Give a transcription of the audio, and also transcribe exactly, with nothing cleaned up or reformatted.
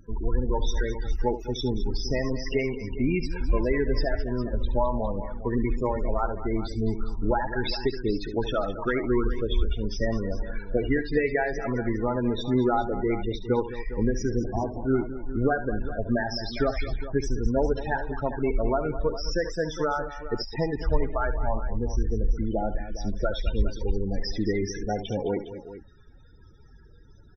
We're going to go straight float fishing with salmon, skate, and beads. But later this afternoon and tomorrow morning, we're going to be throwing a lot of Dave's new whacker stick baits, which are a great lure to fish for king salmon with. But here today, guys, I'm going to be running this new rod that Dave just built, and this is an absolute weapon of mass destruction. This is a Nova Tackle Company eleven foot six inch rod. It's ten to twenty-five pounds, and this is going to feed on some fresh kings over the next two days, and I can't wait.